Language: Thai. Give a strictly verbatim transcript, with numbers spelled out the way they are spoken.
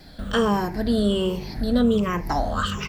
อ่าพอดีนี่น่ามีงานต่ออะค่ะ